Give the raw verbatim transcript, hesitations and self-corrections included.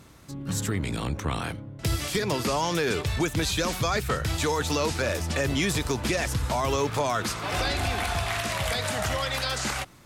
Streaming on Prime. Kimmel's All New with Michelle Pfeiffer, George Lopez, and musical guest Arlo Parks. Thank you. Thanks for joining us.